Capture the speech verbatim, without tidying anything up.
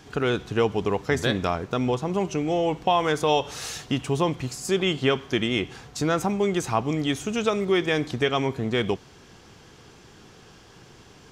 를 드려보도록 하겠습니다. 네. 일단 뭐 삼성중공업을 포함해서 이 조선 빅쓰리 기업들이 지난 삼 분기, 사 분기 수주 잔고에 대한 기대감은 굉장히 높.